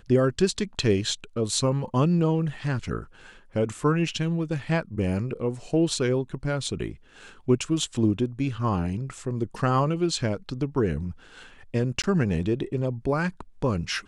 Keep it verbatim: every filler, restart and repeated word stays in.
The artistic taste of some unknown hatter had furnished him with a hatband of wholesale capacity, which was fluted behind from the crown of his hat to the brim, and terminated in a black bunch